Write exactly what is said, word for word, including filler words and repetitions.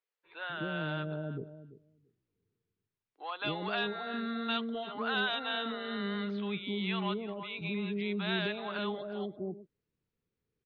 ولو أن قرآنا سيرت به الجبال أو